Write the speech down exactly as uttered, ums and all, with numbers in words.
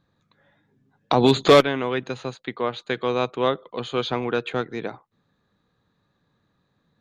Abuztuaren hogeita zazpiko asteko datuak oso esanguratsuak dira.